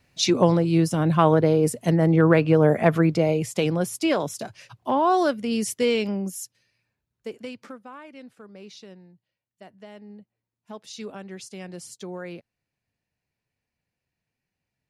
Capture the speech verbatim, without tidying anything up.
you only use on holidays, and then your regular everyday stainless steel stuff. All of these things, they, they provide information that then helps you understand a story.